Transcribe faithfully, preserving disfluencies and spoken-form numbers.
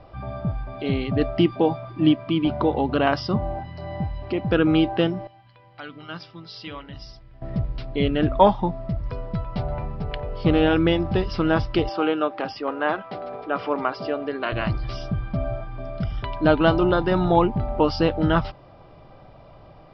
eh, de tipo lipídico o graso que permiten algunas funciones en el ojo. Generalmente son las que suelen ocasionar la formación de lagañas. La glándula de Moll posee una